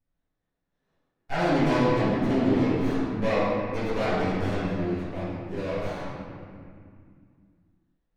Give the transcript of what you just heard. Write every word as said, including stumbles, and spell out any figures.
I don't know if I'm continuing, but it's got me.